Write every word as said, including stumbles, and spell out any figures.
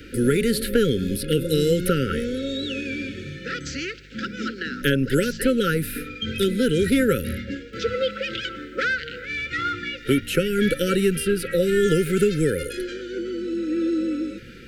greatest films of all time. That's it. Come on now. And brought to life a little hero. Jiminy Cricket? Right. Who charmed audiences all over the world.